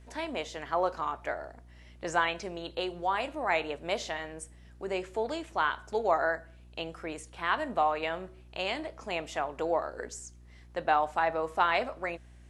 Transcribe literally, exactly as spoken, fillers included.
multi-mission helicopter, designed to meet a wide variety of missions with a fully flat floor, increased cabin volume, and clamshell doors. The Bell five oh five ranges